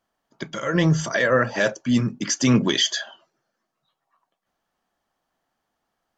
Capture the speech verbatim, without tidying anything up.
The burning fire had been extinguished.